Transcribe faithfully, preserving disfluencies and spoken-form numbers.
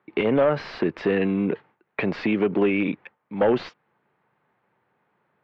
in us. It's in conceivably most